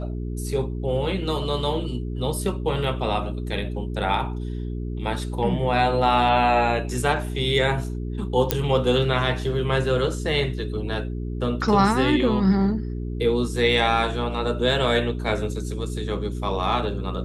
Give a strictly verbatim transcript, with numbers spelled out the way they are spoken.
se opõe, não, não, não, não se opõe, não é a palavra que eu quero encontrar, mas como Hum. ela desafia outros modelos narrativos mais eurocêntricos, né? Tanto que eu usei Claro, o, aham. eu usei a jornada do herói no caso, não sei se você já ouviu falar da jornada